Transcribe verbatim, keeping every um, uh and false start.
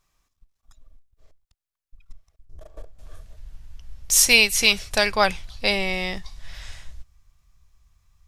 Sí, sí, tal cual. Eh,